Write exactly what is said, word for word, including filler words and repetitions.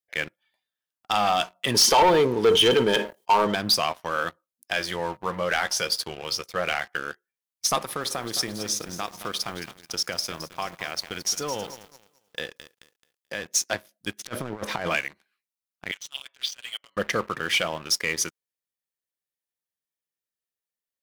Uh, installing legitimate R M M software as your remote access tool as a threat actor. It's not the first time we've seen this, and not the first time we've discussed it on the podcast, but it's still, it, it's it's definitely worth highlighting. Like, it's not like they're setting up an interpreter shell in this case.